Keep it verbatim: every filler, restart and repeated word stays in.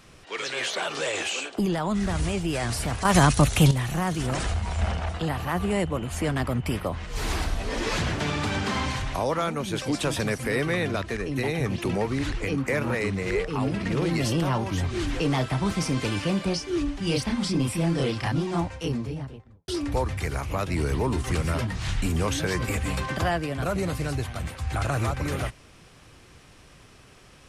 Buenas tardes. Y la onda media se apaga porque la radio, la radio evoluciona contigo. Ahora nos escuchas en F M, en la T D T, en tu móvil, en R N E Audio y estamos en altavoces inteligentes y estamos iniciando el camino en D A B. Porque la radio evoluciona y no se detiene. Radio Nacional, radio Nacional de España. La radio. radio